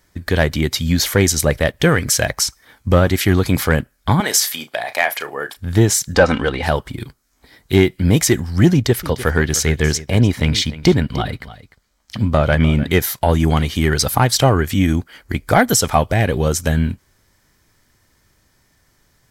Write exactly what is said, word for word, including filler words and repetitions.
a good idea to use phrases like that during sex. But if you're looking for an honest feedback afterward, this doesn't really help you. It makes it really difficult for her to say there's anything she didn't like. But I mean, if all you want to hear is a five-star review, regardless of how bad it was, then